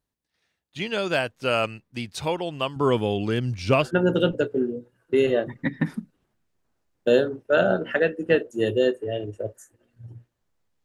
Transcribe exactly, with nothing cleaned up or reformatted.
Do you know that um, the total number of Olim just احنا بنتغدى كل يوم ليه يعني فاهم فالحاجات دي كانت زيادات يعني مش اكتر